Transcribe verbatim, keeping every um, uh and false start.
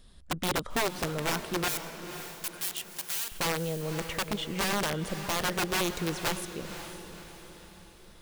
The beat of hooves on the rocky road, falling in when the Turkish gendarmes had battered away to his rescue.